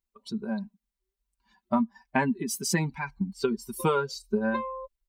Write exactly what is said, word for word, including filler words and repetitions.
up to there. Um, and it's the same pattern. So it's the first there,